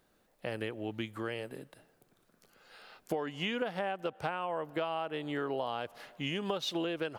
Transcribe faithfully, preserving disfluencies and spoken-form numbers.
and it will be granted. For you to have the power of God in your life, you must live in